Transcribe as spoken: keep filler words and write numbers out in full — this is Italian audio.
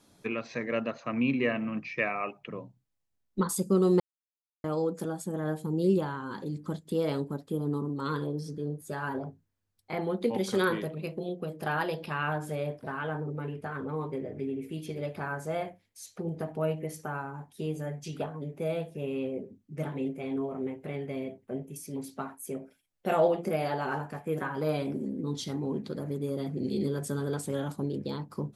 Della Sagrada Famiglia non c'è altro. Ma secondo me, oltre alla Sagrada Famiglia, il quartiere è un quartiere normale, residenziale. È molto Ho impressionante capito. perché comunque tra le case, tra la normalità, no, del- degli edifici, delle case, spunta poi questa chiesa gigante che veramente è enorme, prende tantissimo spazio. Però oltre alla, alla cattedrale non c'è molto da vedere quindi nella zona della Sagrada Famiglia, ecco.